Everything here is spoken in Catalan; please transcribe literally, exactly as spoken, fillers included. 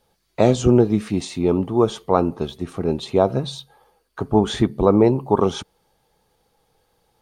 És un edifici amb dues plantes diferenciades que possiblement corresponen a l'antic Palau.